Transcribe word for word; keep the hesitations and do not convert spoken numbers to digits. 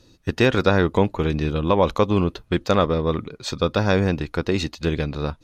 Et R-tähega konkurendid on lavalt kadunud, võib tänapäeval seda täheühendit ka teisiti tõlgendada.